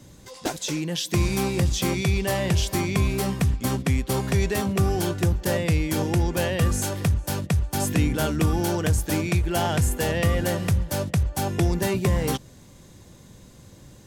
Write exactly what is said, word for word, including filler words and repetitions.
Dar cine știe, cine știe, iubito, cât de mult eu te iubesc. Strig la lună, strig la stele, unde ești?